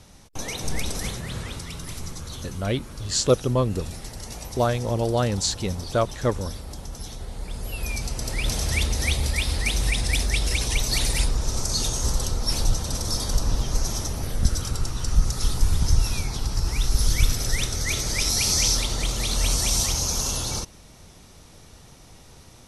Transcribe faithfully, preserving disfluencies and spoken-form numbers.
At night, he slept among them, lying on a lion's skin without covering.